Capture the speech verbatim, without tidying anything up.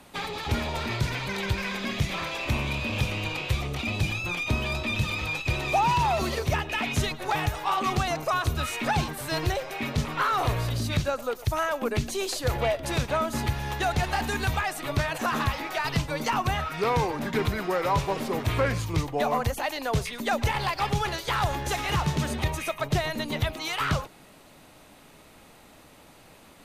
Does look fine with her t-shirt wet too, don't she? Yo, get that dude in the bicycle, man. Haha, you got him good. Yo, man. Yo, you get me wet, I'll bust your face, little boy. Yo, oh, this I didn't know it was you. Yo, get like open windows. Yo, check it out. First you get yourself a can, then you empty it out.